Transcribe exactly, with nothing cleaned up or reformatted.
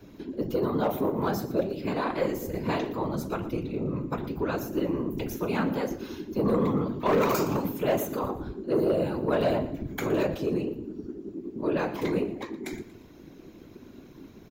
Tiene una forma súper ligera, es gel con unas partículas de exfoliantes, tiene un olor muy fresco, eh, huele, huele a kiwi, huele a kiwi.